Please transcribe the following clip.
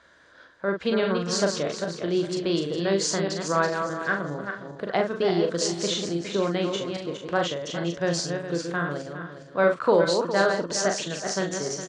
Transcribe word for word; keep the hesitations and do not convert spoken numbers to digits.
Her opinion on the subject was believed to be that no scent derived from an animal could ever be of a sufficiently pure nature to give pleasure to any person of good family, where, of course, the delicate perception of the senses